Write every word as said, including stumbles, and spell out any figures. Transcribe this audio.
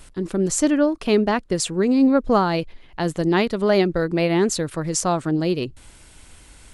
And from the citadel came back this ringing reply, as the knight of Leyenburg made answer for his sovereign lady.